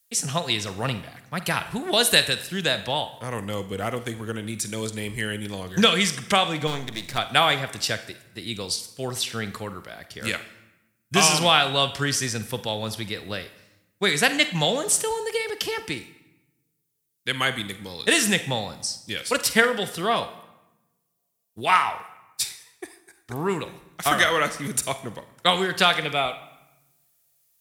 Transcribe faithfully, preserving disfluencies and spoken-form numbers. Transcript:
Jason Huntley is a running back. My God, who was that that threw that ball? I don't know, but I don't think we're going to need to know his name here any longer. No, he's probably going to be cut. Now I have to check the, the Eagles' fourth-string quarterback here. Yeah. This um, is why I love preseason football once we get late. Wait, is that Nick Mullins still in the game? It can't be. It might be Nick Mullins. It is Nick Mullins. Yes. What a terrible throw. Wow. Brutal. I All forgot right. what I was even talking about. Oh, we were talking about